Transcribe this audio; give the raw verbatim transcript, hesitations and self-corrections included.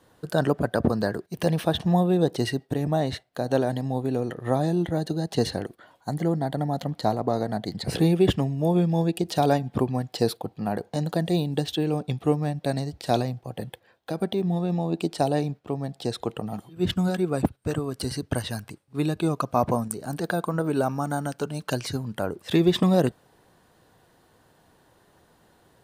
దాంట్లో పట్టా పొందాడు. ఇతని ఫస్ట్ మూవీ వచ్చేసి 'ప్రేమ ఇష్క్ కథలు' అనే మూవీలో రాయల్ రాజుగా చేశాడు. అందులో నటన మాత్రం చాలా బాగా నటించాడు. శ్రీ విష్ణు మూవీ మూవీకి చాలా ఇంప్రూవ్మెంట్ చేసుకుంటున్నాడు. ఎందుకంటే ఇండస్ట్రీలో ఇంప్రూవ్మెంట్ అనేది చాలా ఇంపార్టెంట్. కాబట్టి మూవీ మూవీకి చాలా ఇంప్రూవ్మెంట్ చేసుకుంటున్నాడు. విష్ణు గారి వైఫ్ పేరు వచ్చేసి ప్రశాంతి. వీళ్ళకి ఒక పాప ఉంది. అంతేకాకుండా వీళ్ళ అమ్మా నాన్నతోనే కలిసి ఉంటాడు. శ్రీ విష్ణు గారు